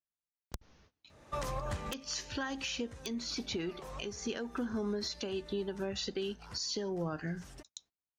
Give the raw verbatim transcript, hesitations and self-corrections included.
Its flagship institute is the Oklahoma State University, Stillwater.